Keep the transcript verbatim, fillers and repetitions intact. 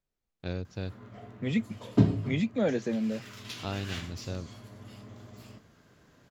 Evet, evet. Müzik müzik mi öyle senin de? Aynen mesela